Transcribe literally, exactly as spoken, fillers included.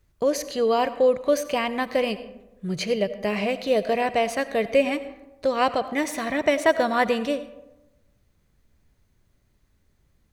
उस QR code को scan न करें। मुझे लगता है कि अगर आप ऐसा करते हैं तो आप अपना सारा पैसा गँवा देंगे।